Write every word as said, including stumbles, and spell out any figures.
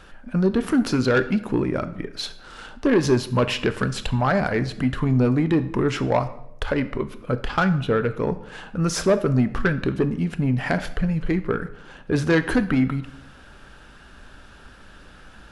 And the differences are equally obvious. There is as much difference to my eyes between the leaded bourgeois type of a Times article and the slovenly print of an evening halfpenny paper as there could be between